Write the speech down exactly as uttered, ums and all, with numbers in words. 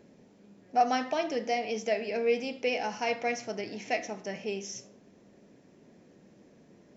but my point to them is that we already pay a high price for the effects of the haze